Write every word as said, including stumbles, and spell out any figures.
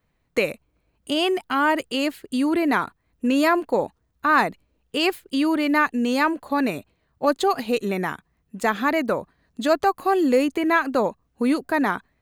ᱛᱮ ᱮᱱ R F U ᱨᱮᱱᱟᱜ ᱱᱮᱭᱟᱢ ᱠᱚ ᱟᱨ ᱮᱯᱷ ᱤᱭᱩ ᱨᱮᱱᱟᱜ ᱱᱮᱭᱟᱢ ᱠᱷᱚᱱ ᱮ ᱚᱪᱚᱜ ᱦᱮᱡ ᱞᱮᱱᱟ, ᱡᱟᱦᱟᱸ ᱨᱮᱫᱚ ᱡᱚᱛᱚ ᱠᱷᱚᱱ ᱞᱟᱹᱭ ᱛᱮᱱᱟᱜ ᱫᱚ ᱦᱩᱭᱩᱜ ᱠᱟᱱᱟ